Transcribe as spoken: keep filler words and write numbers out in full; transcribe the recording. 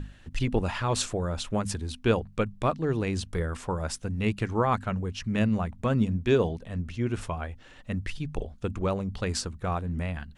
people the house for us once it is built, but Butler lays bare for us the naked rock on which men like Bunyan build and beautify, and people the dwelling place of God and man.